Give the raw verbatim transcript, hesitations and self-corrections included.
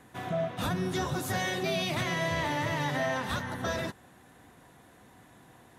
हम जो हुसैनी हैं हक पर